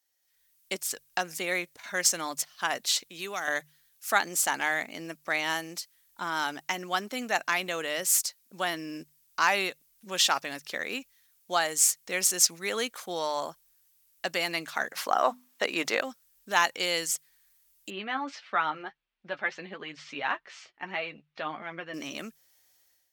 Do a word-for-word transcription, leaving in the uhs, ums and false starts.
it's a very personal touch. You are front and center in the brand. Um, and one thing that I noticed when I was shopping with Curie was there's this really cool abandoned cart flow that you do that is emails from the person who leads C X, and I don't remember the name,